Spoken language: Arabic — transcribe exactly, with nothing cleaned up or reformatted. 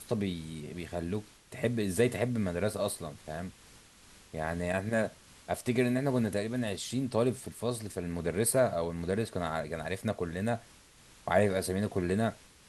اسطى بي... بيخلوك تحب ازاي تحب المدرسة اصلا، فاهم؟ يعني احنا افتكر ان احنا كنا تقريبا عشرين طالب في الفصل، فالمدرسة او المدرس كان ع- كان عارفنا كلنا وعارف اسامينا كلنا.